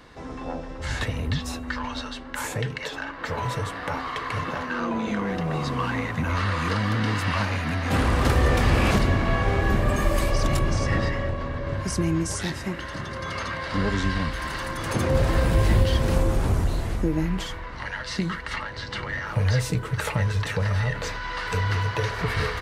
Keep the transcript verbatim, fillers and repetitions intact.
Fate draws us back Fate together. draws us back together. Now your enemy is my enemy. Now your enemy is my enemy. His name is Sefin. His name is Sefin. And what does he want? Revenge. Revenge. When our secret finds its way out. When our secret finds its way out, it will be the death of you.